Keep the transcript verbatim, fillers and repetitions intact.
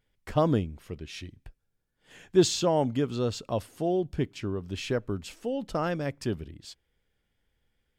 coming for the sheep. This psalm gives us a full picture of the shepherd's full-time activities.